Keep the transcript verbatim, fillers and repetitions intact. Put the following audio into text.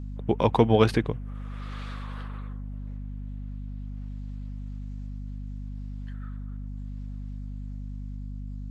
À quoi bon rester, quoi.